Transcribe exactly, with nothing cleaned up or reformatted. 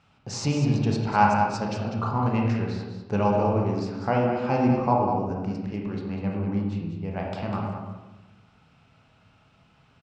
A scene has just passed of such uncommon interest that although it is highly, highly probable that these papers may never reach you, yet I cannot